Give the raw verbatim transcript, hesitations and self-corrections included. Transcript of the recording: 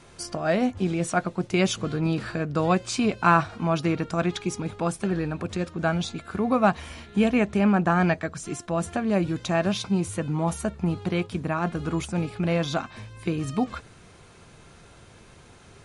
stoje ili je svakako teško do njih doći, a možda i retorički smo ih postavili na početku današnjih krugova, jer je tema dana, kako se ispostavlja, jučerašnji sedmosatni prekid rada društvenih mreža Facebook,